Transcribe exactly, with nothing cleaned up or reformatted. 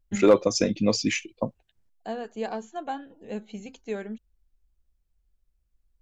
Müfredattan seninki nasıl işliyor tam? Evet ya aslında ben e, fizik diyorum